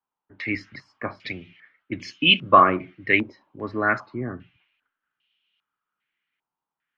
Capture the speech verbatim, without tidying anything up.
Tastes disgusting. Its eat-by date was last year.